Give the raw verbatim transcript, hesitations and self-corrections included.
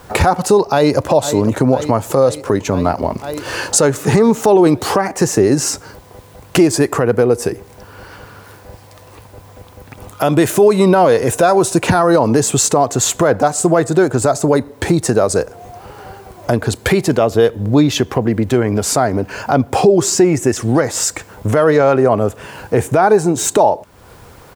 Capital A Apostle, and you can watch my first preach on that one. So him following practices gives it credibility. And before you know it, if that was to carry on, this would start to spread. That's the way to do it, because that's the way Peter does it. And because Peter does it, we should probably be doing the same. And, and Paul sees this risk very early on of, if that isn't stopped,